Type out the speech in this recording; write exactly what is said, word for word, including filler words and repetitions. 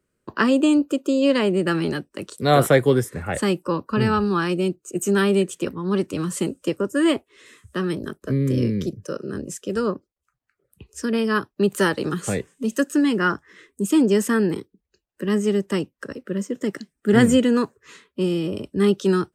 アイデンティティ由来でダメになった、きっと。ああ、最高ですね。はい。最高。これはもうアイデンティ、うん、うちのアイデンティティを守れていませんっていうことで、ダメになったっていうキットなんですけど、それがみっつあります。はい、で、ひとつめが、にせんじゅうさんねん、ブラジル大会、ブラジル大会ブラジルの、うん、えー、ナイキの